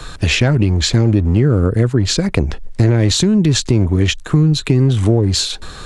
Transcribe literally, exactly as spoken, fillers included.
The shouting sounded nearer every second, and I soon distinguished Coonskin's voice.